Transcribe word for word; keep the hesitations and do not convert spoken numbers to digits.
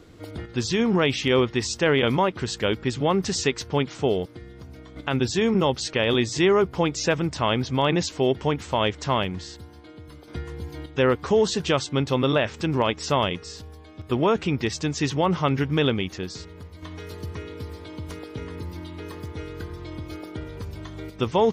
The zoom ratio of this stereo microscope is one to six point four. And the zoom knob scale is zero point seven times minus four point five times. There are coarse adjustment on the left and right sides. The working distance is one hundred millimeters. The volt